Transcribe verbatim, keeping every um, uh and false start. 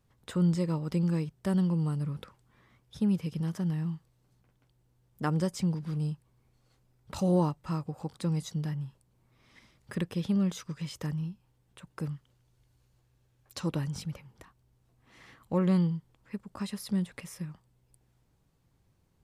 존재가 어딘가에 있다는 것만으로도 힘이 되긴 하잖아요. 남자친구분이 더 아파하고 걱정해준다니, 그렇게 힘을 주고 계시다니 조금 저도 안심이 됩니다. 얼른 회복하셨으면 좋겠어요.